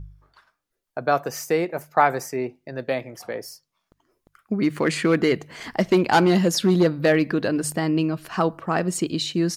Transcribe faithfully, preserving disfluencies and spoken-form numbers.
about the state of privacy in the banking space. We for sure did. I think Amir has really a very good understanding of how privacy issues